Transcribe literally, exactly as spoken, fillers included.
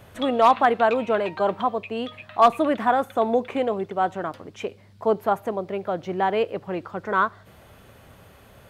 छुई न पारिबारु जड़े गर्भवती असुविधार सम्मुखीन होइतिबा जणापड़िछि। खोद स्वास्थ्य मंत्री जिले में एभली घटना